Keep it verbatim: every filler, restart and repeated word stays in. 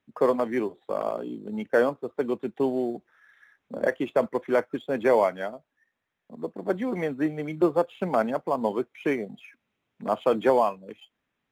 koronawirusa i wynikające z tego tytułu no, jakieś tam profilaktyczne działania no, doprowadziły między innymi do zatrzymania planowych przyjęć. Nasza działalność